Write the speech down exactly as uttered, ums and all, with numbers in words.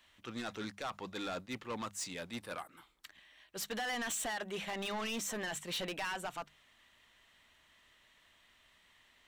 sottolineato il capo della diplomazia di Teheran. L'ospedale Nasser di Khan Yunis, nella striscia di Gaza, ha fatto